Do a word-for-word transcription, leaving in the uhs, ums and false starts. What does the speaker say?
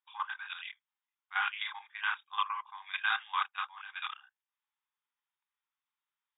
خانه بداریم. بقیه ممکن است آن را کاملا مؤدبانه بدانند.